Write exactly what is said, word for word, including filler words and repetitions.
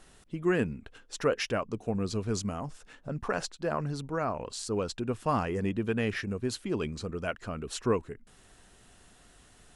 He grinned, stretched out the corners of his mouth, and pressed down his brows so as to defy any divination of his feelings under that kind of stroking.